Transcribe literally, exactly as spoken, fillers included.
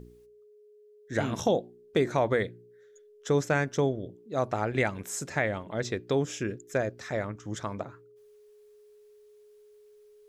然后背靠背周三周五要打两次太阳，而且都是在太阳主场打。